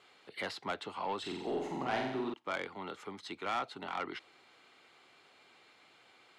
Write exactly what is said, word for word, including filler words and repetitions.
erstmal zu Hause im Ofen reintut bei hundertfünfzig Grad, so eine halbe Stunde.